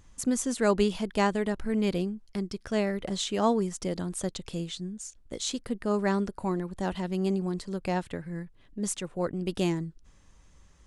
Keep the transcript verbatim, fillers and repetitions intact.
Missus Roby had gathered up her knitting and declared, as she always did on such occasions, that she could go round the corner without having anyone to look after her. Mister Wharton began.